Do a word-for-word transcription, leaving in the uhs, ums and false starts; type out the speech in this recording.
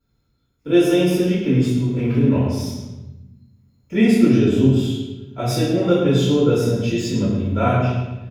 Presença de Cristo entre nós. Cristo Jesus, a segunda pessoa da Santíssima Trindade,